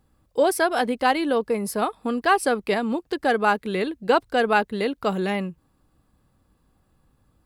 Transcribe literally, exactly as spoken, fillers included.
ओसब अधिकारीलोकनिसँ हुनकासबकेँ मुक्त करबाक लेल गप करबाक लेल कहलनि।